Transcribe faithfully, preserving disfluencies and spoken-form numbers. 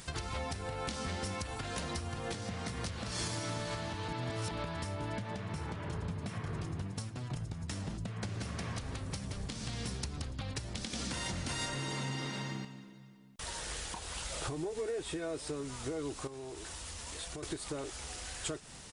Pomogu reći, ja sam velikao sportista, čak